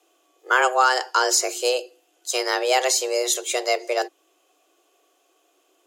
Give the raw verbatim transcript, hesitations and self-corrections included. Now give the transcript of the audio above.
Marwan al-Sehhi, quien había recibido instrucción de pilotaje.